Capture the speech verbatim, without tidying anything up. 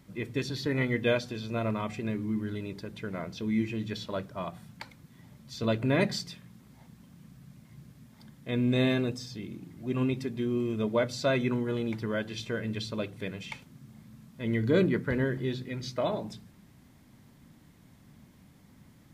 If this is sitting on your desk, this is not an option that we really need to turn on. So we usually just select off. Select next. And then let's see, we don't need to do the website. You don't really need to register, and just select finish. And you're good. Your printer is installed.